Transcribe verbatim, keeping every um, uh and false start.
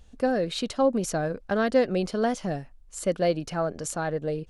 Go, she told me so, and I don't mean to let her," said Lady Talent decidedly.